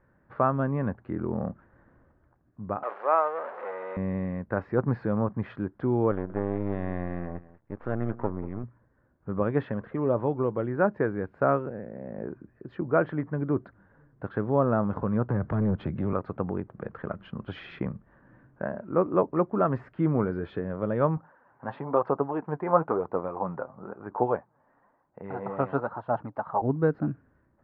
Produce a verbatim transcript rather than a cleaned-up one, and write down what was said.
תופעה מעניינת, כאילו, בעבר תעשיות מסוימות נשלטו על ידי יצרנים מקומיים, וברגע שהם התחילו לעבור גלובליזציה, זה יצר איזשהו גל של התנגדות. תחשבו על המכוניות היפניות שהגיעו לארצות הברית בתחילת שנות ה-שישים. לא, לא, לא כולם הסכימו לזה, ש... אבל היום אנשים בארצות הברית מתים על טויוטה ועל הונדה. זה, זה קורה. אתה חושב שזה חשש מתחרות בעצם?